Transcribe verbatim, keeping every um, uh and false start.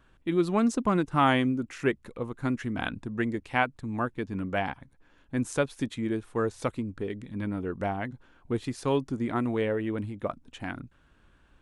It was once upon a time the trick of a countryman to bring a cat to market in a bag, and substitute it for a sucking pig in another bag, which he sold to the unwary when he got the chance.